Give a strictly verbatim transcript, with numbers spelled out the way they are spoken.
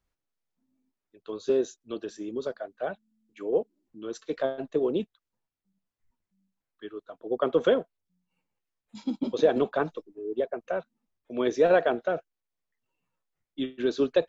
Entonces nos decidimos a cantar. Yo no es que cante bonito, pero tampoco canto feo. O sea, no canto como debería cantar, como deseara cantar. Y resulta